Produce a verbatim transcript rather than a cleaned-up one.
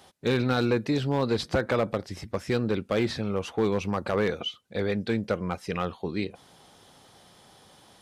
En atletismo destaca la participación del país en los Juegos Macabeos, evento internacional judío.